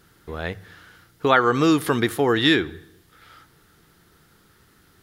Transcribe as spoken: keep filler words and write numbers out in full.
who I removed from before you.